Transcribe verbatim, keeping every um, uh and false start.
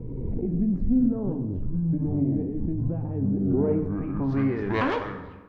It's been too long since, we, since that has raised people's ears.